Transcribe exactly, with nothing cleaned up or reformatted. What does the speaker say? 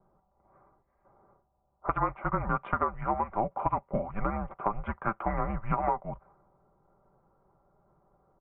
하지만 최근 며칠간 위험은 더욱 커졌고 이는 전직 대통령이 위험하고